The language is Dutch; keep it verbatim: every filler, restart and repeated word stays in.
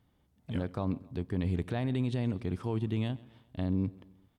En ja. dat, kan, dat kunnen hele kleine dingen zijn, ook hele grote dingen. En